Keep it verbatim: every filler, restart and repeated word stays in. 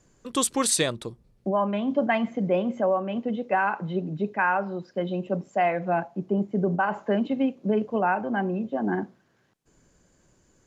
Quantos por cento? O aumento da incidência, o aumento de, de, de casos que a gente observa e tem sido bastante veiculado na mídia, né?